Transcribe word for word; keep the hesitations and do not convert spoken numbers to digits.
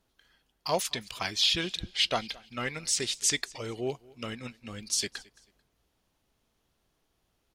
Auf dem Preisschild stand neunundsechzig Euro neunundneunzig.